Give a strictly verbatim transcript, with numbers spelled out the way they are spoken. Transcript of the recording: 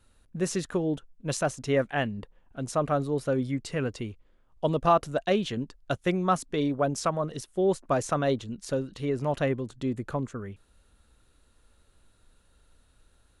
This is called necessity of end, and sometimes also utility. On the part of the agent, a thing must be when someone is forced by some agent so that he is not able to do the contrary.